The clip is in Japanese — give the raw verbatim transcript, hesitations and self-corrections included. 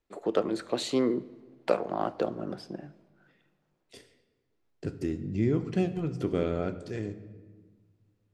くことは難しいんだろうなって思いますね。だってニューヨーク・タイムズとかあって、